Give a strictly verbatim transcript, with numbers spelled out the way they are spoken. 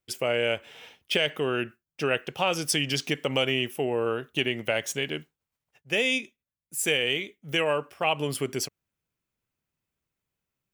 via check or direct deposit, so you just get the money for getting vaccinated. They say there are problems with this